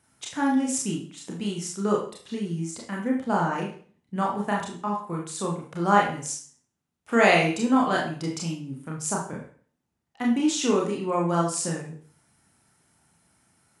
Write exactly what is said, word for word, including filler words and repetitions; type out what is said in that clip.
kindly speech the beast looked pleased, and replied, not without an awkward sort of politeness, "Pray do not let me detain you from supper, and be sure that you are well served."